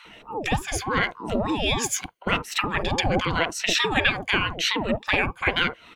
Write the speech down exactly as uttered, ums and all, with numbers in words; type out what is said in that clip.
This is what Louise Webster wanted to do with her life. So she went out there and she would play a cornet